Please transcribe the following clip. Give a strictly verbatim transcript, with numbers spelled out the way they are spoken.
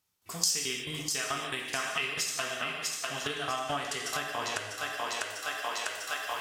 Conseillers militaires américains et australiens ont généralement été très cordiaux, très cordiaux, très cordiaux, très cordiaux.